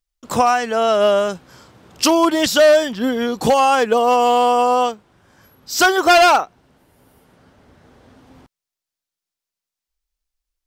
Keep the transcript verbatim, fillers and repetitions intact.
快乐，祝你生日快乐，生日快乐！